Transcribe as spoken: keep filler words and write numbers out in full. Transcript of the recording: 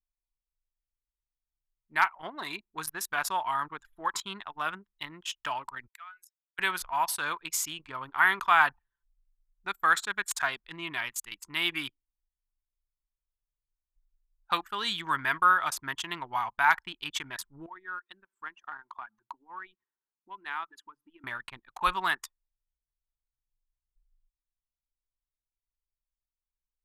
Not only was this vessel armed with fourteen eleventh inch Dahlgren guns, but it was also a sea-going ironclad, the first of its type in the United States Navy. Hopefully you remember us mentioning a while back the H M S Warrior and the French ironclad the Glory. Well, now this was the American equivalent.